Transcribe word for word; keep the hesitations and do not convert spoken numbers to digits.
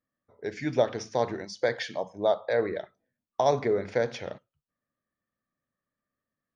If you'd like to start your inspection of the lab area, I'll go and fetch her.